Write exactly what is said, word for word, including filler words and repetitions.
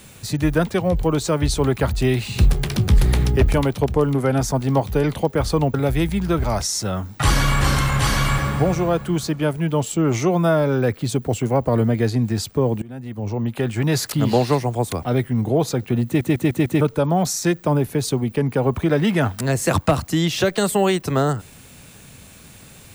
Décidé d'interrompre le service sur le quartier. Et puis en métropole, nouvel incendie mortel. Trois personnes ont la vieille ville de Grasse. Bonjour à tous et bienvenue dans ce journal qui se poursuivra par le magazine des sports du lundi. Bonjour Mickaël Juneski. Bonjour Jean-François. Avec une grosse actualité, notamment c'est en effet ce week-end qu'a repris la Ligue un. C'est reparti, chacun son rythme. Hein.